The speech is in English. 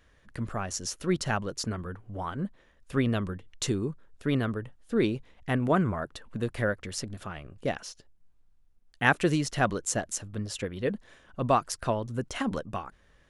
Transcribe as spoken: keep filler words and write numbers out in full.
comprises three tablets numbered one, three numbered two, three numbered three, and one marked with a character signifying guest. After these tablet sets have been distributed, a box called the tablet box